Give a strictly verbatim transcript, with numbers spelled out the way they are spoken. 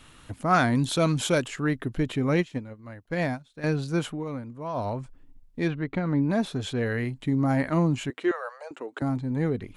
find some such recapitulation of my past as this will involve is becoming necessary to my own secure mental continuity.